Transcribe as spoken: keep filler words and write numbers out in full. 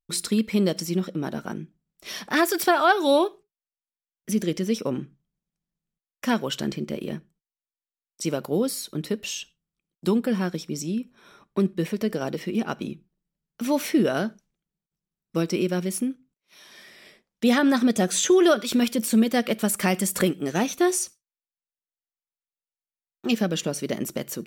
Trieb hinderte sie noch immer daran. »Hast du zwei Euro?« Sie drehte sich um. Caro stand hinter ihr. Sie war groß und hübsch, dunkelhaarig wie sie und büffelte gerade für ihr Abi. »Wofür?« wollte Eva wissen. »Wir haben nachmittags Schule und ich möchte zu Mittag etwas Kaltes trinken. Reicht das?« Eva beschloss, wieder ins Bett zu